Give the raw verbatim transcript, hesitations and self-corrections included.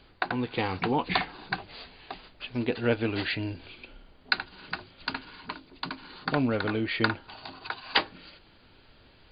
on the counter watch. See if I can get the revolution. One revolution.